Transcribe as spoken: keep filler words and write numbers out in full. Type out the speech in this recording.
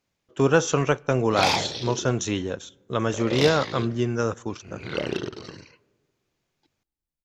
Les obertures són rectangulars, molt senzilles, la majoria amb llinda de fusta.